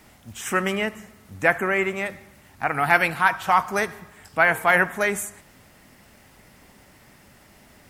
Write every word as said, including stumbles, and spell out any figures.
and trimming it, decorating it, I don't know, having hot chocolate by a fireplace.